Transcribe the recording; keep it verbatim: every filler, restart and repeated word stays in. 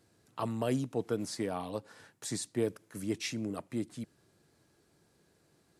a mají potenciál přispět k většímu napětí.